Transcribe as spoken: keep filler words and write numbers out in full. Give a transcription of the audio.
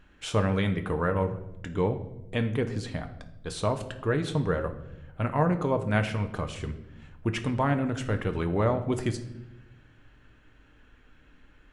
Suddenly indicó Herrero to go and get his hand, a soft, grey sombrero, an article of national costume, which combined unexpectedly well with his